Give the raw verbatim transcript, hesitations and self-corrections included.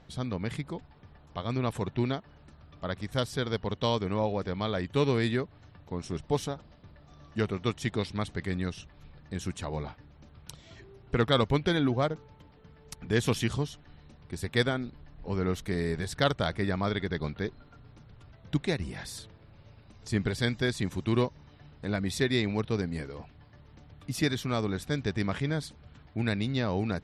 pasando México, pagando una fortuna para quizás ser deportado de nuevo a Guatemala, y todo ello con su esposa y otros dos chicos más pequeños en su chabola. Pero claro, ponte en el lugar de esos hijos que se quedan o de los que descarta aquella madre que te conté. ¿Tú qué harías? Sin presente, sin futuro, en la miseria y muerto de miedo. ¿Y si eres un adolescente, te imaginas una niña o una